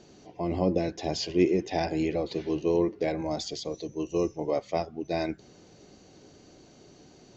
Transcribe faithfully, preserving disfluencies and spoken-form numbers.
آنها در تسریع تغییرات بزرگ در مؤسسات بزرگ موفق بودند.